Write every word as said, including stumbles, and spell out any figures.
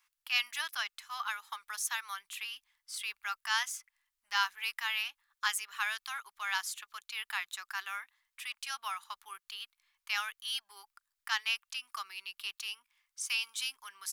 কেন্দ্ৰীয় তথ্য আৰু সম্প্ৰচাৰ মন্ত্ৰী শ্ৰী প্ৰকাশ জাভড়েকাৰে আজি ভাৰতৰ উপৰাষ্ট্ৰপতিৰ কাৰ্যকালৰ তৃতীয় বৰ্ষপূৰ্তিত তেওঁৰ ই বুক কানেক্টিং কমিউনিকেটিং চেঞ্জিং উন্মোচন